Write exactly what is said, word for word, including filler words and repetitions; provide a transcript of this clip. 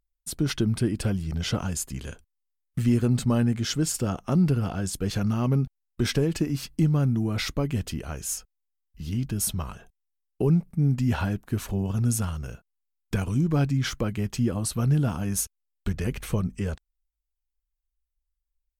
bestimmte italienische Eisdiele. Während meine Geschwister andere Eisbecher nahmen, bestellte ich immer nur Spaghetti-Eis. Jedes Mal. Unten die halbgefrorene Sahne. Darüber die Spaghetti aus Vanilleeis, bedeckt von Erd